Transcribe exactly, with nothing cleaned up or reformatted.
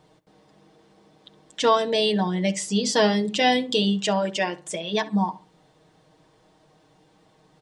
在未來歷史上將記載著這一幕